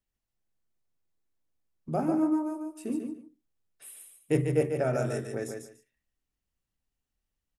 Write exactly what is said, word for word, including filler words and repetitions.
Va, va, va, va, va, sí. Órale, pues.